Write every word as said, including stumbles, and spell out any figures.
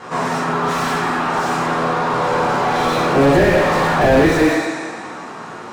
Okay, and this is